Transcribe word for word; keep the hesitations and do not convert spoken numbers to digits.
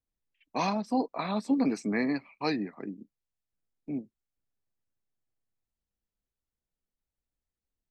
ああ、そう、ああ、そうなんですね。はい、はい。うん。